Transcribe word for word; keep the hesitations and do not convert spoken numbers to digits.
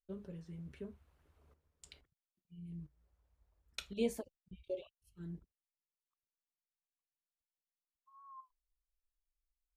per esempio. E lì è stato un monitoring fan.